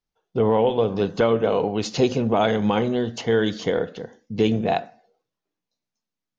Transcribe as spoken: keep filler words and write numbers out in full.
The role of the dodo was taken by a minor Terry character, Dingbat.